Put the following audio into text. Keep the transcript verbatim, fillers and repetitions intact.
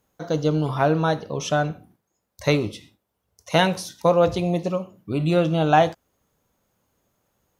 કે જેમનું હાલમાં જ અવસાન થયું છે. થેન્ક્સ ફોર વોચિંગ મિત્રો. વિડીયોઝને લાઈક